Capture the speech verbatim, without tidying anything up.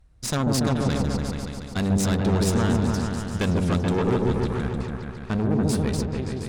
Sound was scuffling, an inside door slammed, then the front door opened, and a woman's face appeared.